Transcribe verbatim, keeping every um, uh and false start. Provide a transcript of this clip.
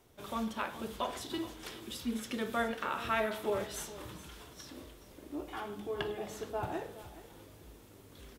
Contact with oxygen, which means it's going to burn at a higher force. So, and pour the rest of that out.